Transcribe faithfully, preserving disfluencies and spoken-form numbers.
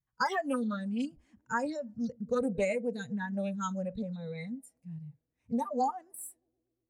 I had no money. I have go to bed without not knowing how I'm going to pay my rent. Got it. Not once.